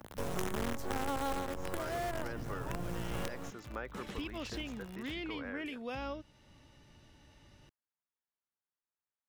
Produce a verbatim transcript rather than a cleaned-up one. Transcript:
People sing really, really well.